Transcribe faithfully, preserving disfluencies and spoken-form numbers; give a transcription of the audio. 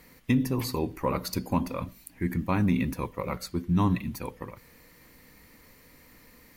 Intel sold products to Quanta, who combined the Intel products with non-Intel products.